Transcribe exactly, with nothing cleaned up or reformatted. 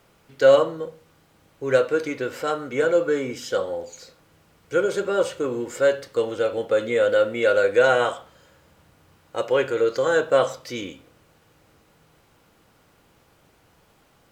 Tom ou la petite femme bien obéissante. Je ne sais pas ce que vous faites quand vous accompagnez un ami à la gare après que le train est parti.